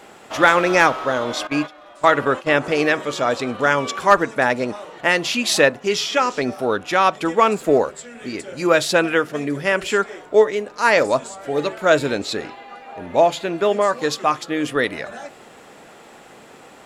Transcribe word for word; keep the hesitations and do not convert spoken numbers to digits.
drowning out Brown's speech, part of her campaign emphasizing Brown's carpetbagging, and she said his shopping for a job to run for, be it U S Senator from New Hampshire or in Iowa for the presidency. In Boston, Bill Marcus, Fox News Radio.